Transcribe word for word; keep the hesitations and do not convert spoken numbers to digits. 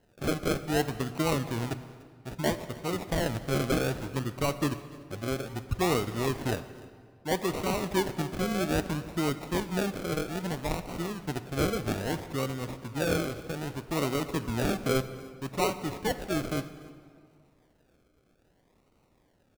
That's what I've been going through. It's not the first time the photograph has been detected aboard the deployed aircraft. Local scientists continue working toward treatment or even a vaccine for the coronavirus. Joining us today is Finland's reporter Richard Bianco, with Doctor Stockfish.